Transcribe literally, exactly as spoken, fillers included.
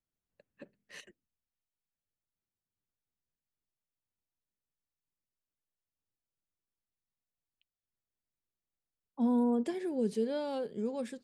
哦，但是我觉得，如果是